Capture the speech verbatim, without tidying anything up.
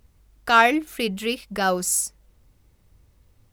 Carl Friedrich Gaus